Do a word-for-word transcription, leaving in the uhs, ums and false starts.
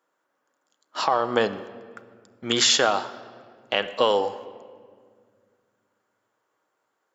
Harman, Misha, and Earl.